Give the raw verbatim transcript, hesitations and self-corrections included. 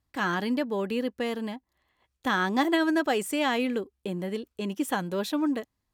കാറിൻറെ body റിപ്പെയറിന് താങ്ങാനാവുന്ന പൈസയേ ആയുള്ളൂ എന്നതിൽ എനിക്ക് സന്തോഷമുണ്ട്.